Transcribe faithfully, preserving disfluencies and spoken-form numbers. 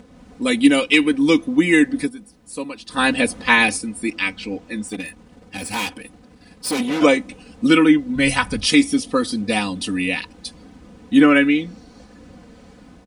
Like, you know, it would look weird because it's so much time has passed since the actual incident has happened. So you, like, literally may have to chase this person down to react. You know what I mean?